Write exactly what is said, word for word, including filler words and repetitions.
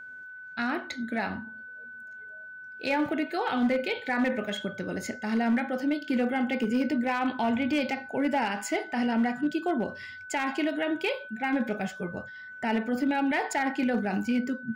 আট গ্রাম। এই অঙ্কটিকেও আমাদেরকে গ্রামে প্রকাশ করতে বলেছে। তাহলে আমরা প্রথমে কিলোগ্রামটাকে, যেহেতু গ্রাম অলরেডি এটা করে দেওয়া আছে, তাহলে আমরা এখন কি করব, চার কিলোগ্রামকে গ্রামে প্রকাশ করব। তাহলে প্রথমে আমরা চার কিলোগ্রাম, যেহেতু